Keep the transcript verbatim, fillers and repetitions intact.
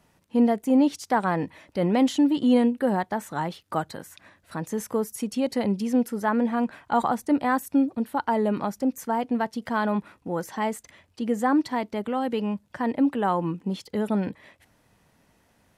hindert sie nicht daran, denn Menschen wie ihnen gehört das Reich Gottes. Franziskus zitierte in diesem Zusammenhang auch aus dem Ersten und vor allem aus dem Zweiten Vatikanum, wo es heißt, die Gesamtheit der Gläubigen kann im Glauben nicht irren.